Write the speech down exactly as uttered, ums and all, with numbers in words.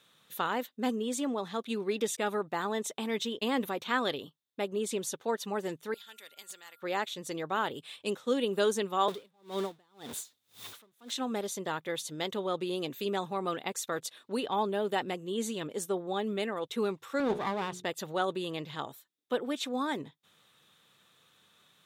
Five, magnesium will help you rediscover balance, energy, and vitality. Magnesium supports more than three hundred enzymatic reactions in your body, including those involved in hormonal balance. From functional medicine doctors to mental well-being and female hormone experts, we all know that magnesium is the one mineral to improve all aspects of well-being and health. But which one?